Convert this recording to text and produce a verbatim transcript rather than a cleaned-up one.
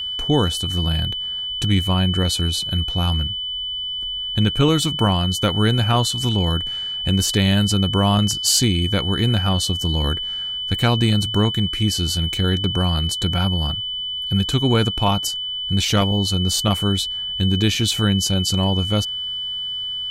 poorest of the land, to be vine dressers and plowmen. And the pillars of bronze that were in the house of the Lord, and the stands and the bronze sea that were in the house of the Lord, the Chaldeans broke in pieces and carried the bronze to Babylon. And they took away the pots, and the shovels, and the snuffers, and the dishes for incense, and all the vessels.